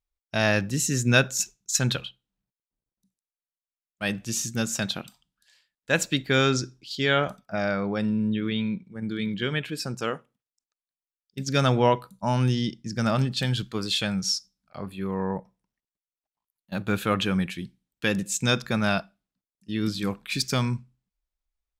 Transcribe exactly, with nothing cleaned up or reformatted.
uh, this is not centered, right? This is not centered. That's because here, uh, when doing when doing geometry center, it's gonna work only. It's gonna only change the positions of your uh, buffer geometry, but it's not gonna use your custom